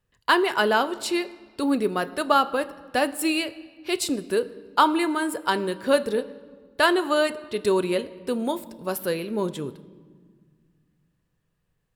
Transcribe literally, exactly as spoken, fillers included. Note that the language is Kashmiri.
امہِ علاوٕ چھِ تُہنٛدِ مدتہٕ باپتھ تجزیہ، ہیٚچھنہٕ تہٕ عملہِ منٛز اننہٕ خٲطرٕ ٹَنہٕ واد ٹیوٹوریل تہٕ مُفت وسٲیل موجود۔